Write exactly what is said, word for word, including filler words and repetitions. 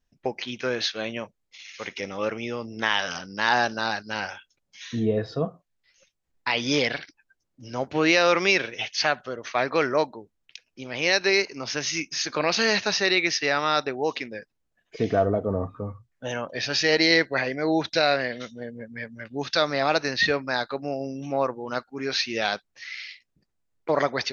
un poquito de sueño porque no he dormido nada, nada, nada, nada. ¿Y eso? Ayer no podía dormir, o sea, pero fue algo loco. Imagínate, no sé si, si conoces esta serie que se llama The Walking Dead. Sí, claro, la conozco. Bueno, esa serie, pues ahí me gusta, me, me- me- me- me gusta, me llama la atención, me da como un morbo, una curiosidad por la cuestión